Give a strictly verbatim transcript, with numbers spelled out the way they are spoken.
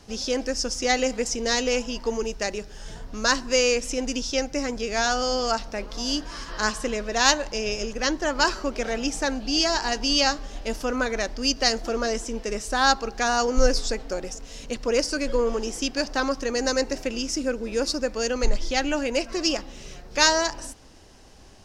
Dirigentes sociales, vecinales y comunitarios. Más de cien dirigentes han llegado hasta aquí a celebrar eh, el gran trabajo que realizan día a día en forma gratuita, en forma desinteresada por cada uno de sus sectores. Es por eso que como municipio estamos tremendamente felices y orgullosos de poder homenajearlos en este día. Cada